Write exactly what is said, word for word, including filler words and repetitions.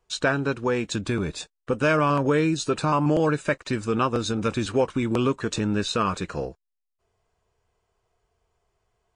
standard way to do it, but there are ways that are more effective than others, and that is what we will look at in this article.